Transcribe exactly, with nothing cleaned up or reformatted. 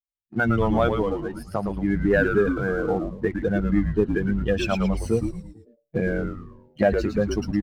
Ben normal bu arada İstanbul gibi bir yerde e, o beklenen büyük depremin yaşanması e, gerçekten çok büyük